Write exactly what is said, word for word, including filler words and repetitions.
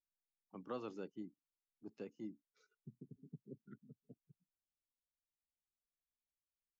براذرز اكيد، بالتاكيد.